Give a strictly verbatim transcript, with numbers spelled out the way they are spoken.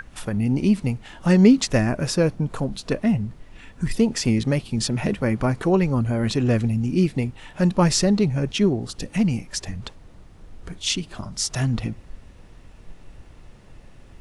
Often in the evening I meet there a certain Comte de N, who thinks he is making some headway by calling on her at eleven in the evening, and by sending her jewels to any extent. But she can't stand him.